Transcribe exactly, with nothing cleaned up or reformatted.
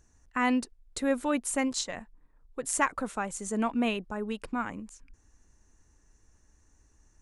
and, to avoid censure, what sacrifices are not made by weak minds.